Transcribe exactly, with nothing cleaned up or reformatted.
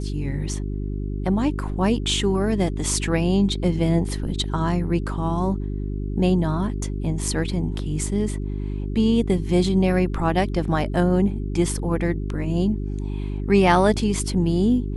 its years, am I quite sure that the strange events which I recall may not, in certain cases, be the visionary product of my own disordered brain, realities to me